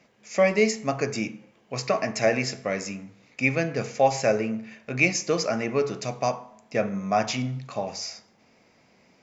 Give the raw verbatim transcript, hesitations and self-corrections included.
Friday's market dip was not entirely surprising, given the forced selling against those unable to top up their margin calls.